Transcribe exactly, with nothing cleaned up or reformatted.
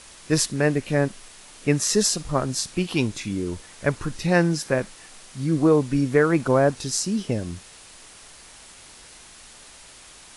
This mendicant insists upon speaking to you and pretends that you will be very glad to see him.